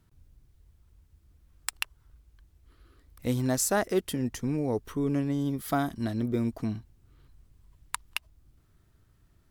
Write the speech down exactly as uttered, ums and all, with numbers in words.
Ahinasa etuntum wɔ pon no ne nyimfa na ne benkum.